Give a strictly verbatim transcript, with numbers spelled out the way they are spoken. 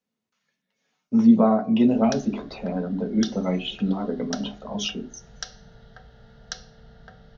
Sie war Generalsekretärin der Österreichischen Lagergemeinschaft Auschwitz.